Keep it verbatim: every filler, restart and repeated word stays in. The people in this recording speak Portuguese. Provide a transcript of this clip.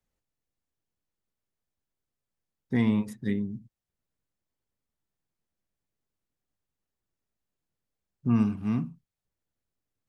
Sim, sim. Uhum.